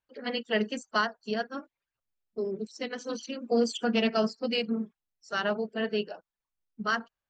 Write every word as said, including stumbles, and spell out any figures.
तो मैंने एक लड़के से बात किया था, तो उससे मैं सोच रही हूँ पोस्ट वगैरह का उसको दे दूँ, सारा वो कर देगा। बाकी